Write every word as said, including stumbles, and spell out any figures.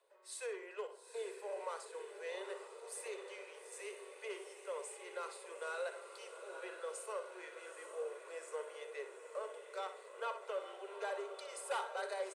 Selon information joine, sécuriser pénitencier national qui trouve dans le centre-ville de Port-au-Prince en tout cas, n'a pas pour nous regarder qui ça bagaille